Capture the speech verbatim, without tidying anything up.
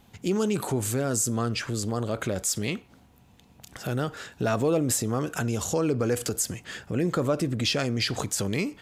אם אני קובע זמן שהוא זמן רק לעצמי, לעבוד על משימה, אני יכול לבלף את עצמי. אבל אם קבעתי פגישה עם מישהו חיצוני,